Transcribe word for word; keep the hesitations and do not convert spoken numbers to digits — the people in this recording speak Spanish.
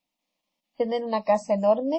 tener una casa enorme